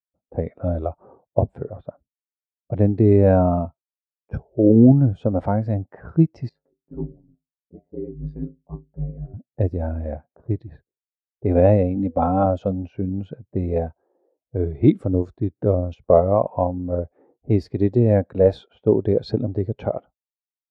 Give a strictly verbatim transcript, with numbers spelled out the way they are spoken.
taler eller opfører sig. Og den der tone, som er faktisk er en kritisk tone, det kan jeg selv opdage, at jeg er kritisk. Det kan være, at jeg egentlig bare sådan synes, at det er øh, helt fornuftigt at spørge om, øh, hey, skal det der glas stå der, selvom det ikke er tørt?